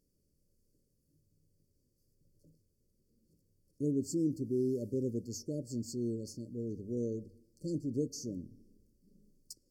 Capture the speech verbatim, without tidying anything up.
there would seem to be a bit of a discrepancy, that's not really the word, contradiction